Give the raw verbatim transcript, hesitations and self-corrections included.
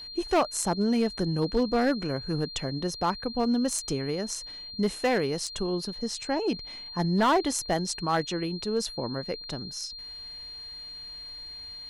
He thought suddenly of the noble burglar who had turned his back upon the mysterious, nefarious tools of his trade, and now dispensed margarine to his former victims.